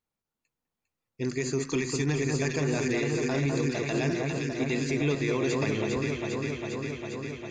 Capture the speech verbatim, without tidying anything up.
Entre sus colecciones destacan las del ámbito catalán y del Siglo de Oro español.